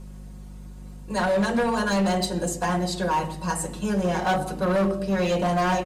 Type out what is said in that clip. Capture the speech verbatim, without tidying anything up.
Now remember when I mentioned the Spanish-derived Passacaglia of the Baroque period, and I